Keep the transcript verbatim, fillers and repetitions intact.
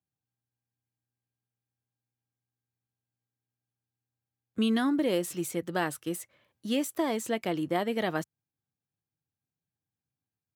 Mi nombre es Lisette Vázquez y esta es la calidad de grabación.